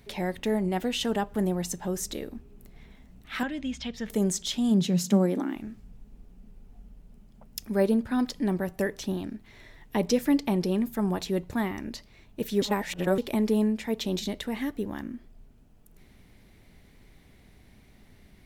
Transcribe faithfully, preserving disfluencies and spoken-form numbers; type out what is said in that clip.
character never showed up when they were supposed to. How do these types of things change your storyline? Writing prompt number thirteen. A different ending from what you had planned. If you had a tragic ending, try changing it to a happy one.